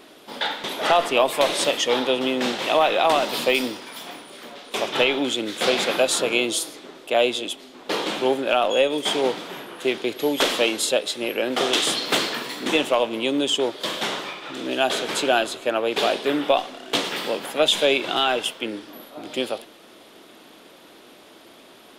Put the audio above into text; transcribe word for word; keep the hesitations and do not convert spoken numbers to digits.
It's hard to offer six rounders. I mean, I like, I like to be fighting for titles and fights like this against guys that's proven at that level. So to be told you're fighting six and eight rounders, it's been doing it for eleven years now. So I mean, that's, I see that as a kind of way back down. But look, for this fight, ah, it's been, been doing for